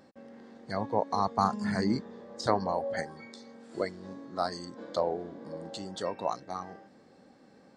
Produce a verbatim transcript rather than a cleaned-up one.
有個亞伯喺秀茂坪永利道唔見左個銀包